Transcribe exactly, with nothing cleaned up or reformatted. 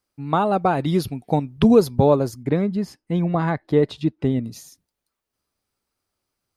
Malabarismo com duas bolas grandes em uma raquete de tênis.